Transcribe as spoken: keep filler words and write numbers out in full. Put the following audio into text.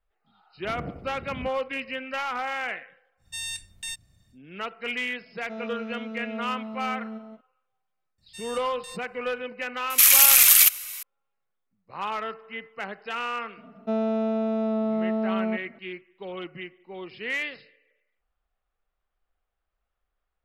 जब तक मोदी जिंदा है, नकली सेकुलरिज्म के नाम पर, सूडो सेकुलरिज्म के नाम पर भारत की पहचान मिटाने की कोई भी कोशिश